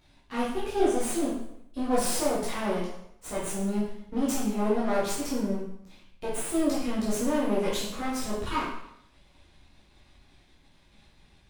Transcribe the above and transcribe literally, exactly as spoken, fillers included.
"I think he is asleep. He was so tired," said Sonia, meeting her in the large sitting room. It seemed to Countess Mary that she crossed her path.